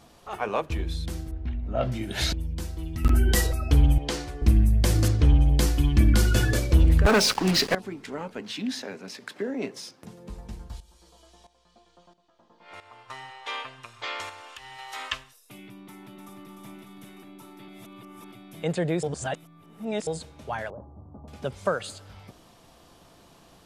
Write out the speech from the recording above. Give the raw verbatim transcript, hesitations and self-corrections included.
I love juice. Love juice. You gotta squeeze every drop of juice out of this experience. Introduce Wireless, the first